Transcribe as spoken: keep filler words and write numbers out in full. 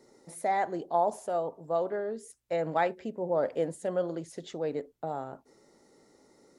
Sadly, also voters and white people who are in similarly situated uh,